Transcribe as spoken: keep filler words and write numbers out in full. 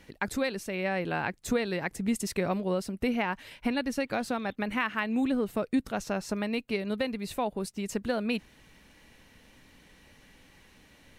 aktuelle sager eller aktuelle aktivistiske områder som det her, handler det så ikke også om, at man her har en mulighed for at ytre sig, som man ikke nødvendigvis får hos de etablerede medier?